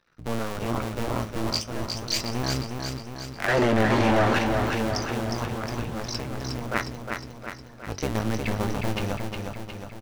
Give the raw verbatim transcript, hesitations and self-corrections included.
هنا ويرضى والصلاة والسلام على نبينا محمد وتنمجه الرجل